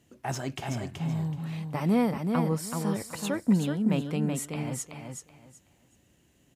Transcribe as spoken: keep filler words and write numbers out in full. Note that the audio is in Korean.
as I can. As I can. 나는, 나는 I will certainly make things as, as, as